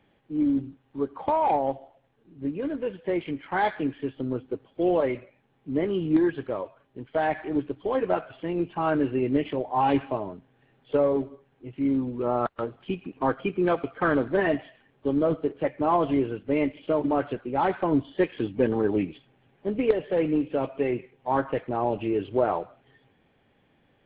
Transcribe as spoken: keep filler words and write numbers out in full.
you recall, the unit visitation tracking system was deployed many years ago. In fact, it was deployed about the same time as the initial iPhone. So if you uh, keep, are keeping up with current events, you'll note that technology has advanced so much that the iPhone six has been released. And B S A needs to update our technology as well.